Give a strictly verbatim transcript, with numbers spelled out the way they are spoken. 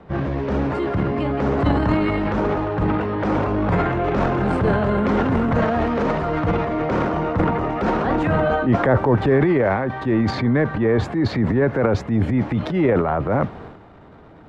Η κακοκαιρία και οι συνέπειες της, ιδιαίτερα στη Δυτική Ελλάδα,